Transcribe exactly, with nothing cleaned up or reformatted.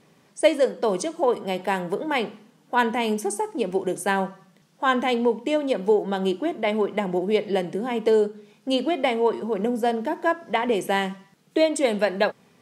xây dựng tổ chức hội ngày càng vững mạnh, hoàn thành xuất sắc nhiệm vụ được giao, hoàn thành mục tiêu nhiệm vụ mà Nghị quyết Đại hội Đảng bộ huyện lần thứ hai mươi tư, Nghị quyết Đại hội Hội Nông dân các cấp đã đề ra, tuyên truyền vận động